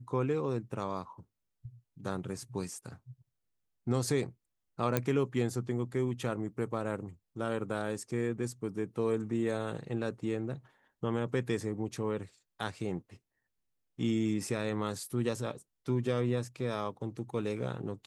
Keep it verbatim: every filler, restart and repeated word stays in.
cole o del trabajo? Dan respuesta. No sé, ahora que lo pienso, tengo que ducharme y prepararme. La verdad es que después de todo el día en la tienda, no me apetece mucho ver a gente. Y si además tú ya sabes, tú ya habías quedado con tu colega, no